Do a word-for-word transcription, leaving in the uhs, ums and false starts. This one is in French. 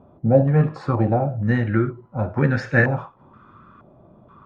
Manuel Zorrilla naît le à Buenos Aires.